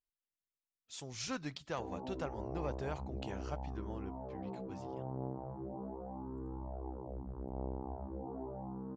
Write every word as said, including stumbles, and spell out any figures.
Son jeu de guitare-voix totalement novateur conquiert rapidement le public brésilien.